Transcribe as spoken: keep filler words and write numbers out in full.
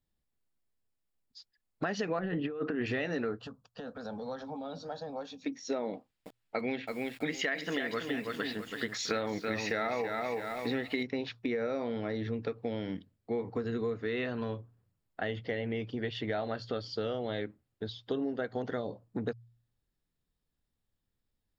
Mas você gosta de outro gênero? Tipo, que, por exemplo, eu gosto de romance, mas também gosto de ficção. Alguns, alguns policiais também, eu gosto também, gosto bastante de ficção, policial. Principalmente que aí tem espião, aí junta com co- coisa do governo, aí eles querem meio que investigar uma situação, aí pessoa- todo mundo vai contra uma